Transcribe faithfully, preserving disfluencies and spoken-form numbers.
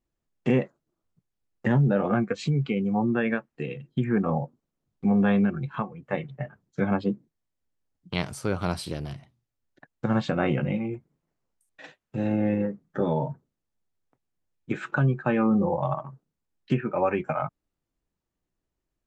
え、なんだろう、なんか神経に問題があって、皮膚の問題なのに歯も痛いみたいな。そういう話そういういや、そういう話じゃない。話じゃないよね。えーっと、皮膚科に通うのは、皮膚が悪いから。